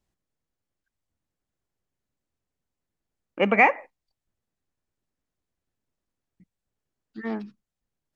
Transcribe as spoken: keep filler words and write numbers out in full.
إيه بجد؟ مم.